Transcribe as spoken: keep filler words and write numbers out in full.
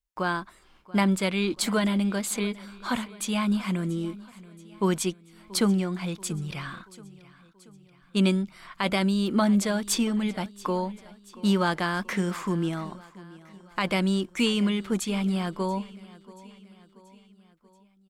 과 남자를 주관하는 것을 허락지 아니하노니 오직 종용할지니라. 이는 아담이 먼저 지음을 받고 이와가 그 후며 아담이 꾀임을 보지 아니하고